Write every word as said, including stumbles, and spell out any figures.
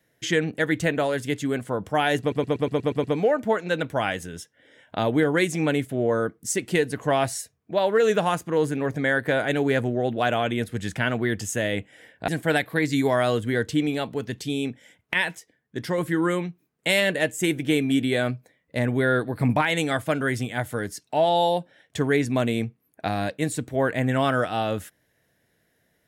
Every ten dollars gets you in for a prize, but, but, but, but, but, but more important than the prizes, uh, we are raising money for sick kids across, well, really the hospitals in North America. I know we have a worldwide audience, which is kind of weird to say. Uh, and for that crazy U R L is we are teaming up with the team at the Trophy Room and at Save the Game Media, and we're we're combining our fundraising efforts all to raise money uh, in support and in honor of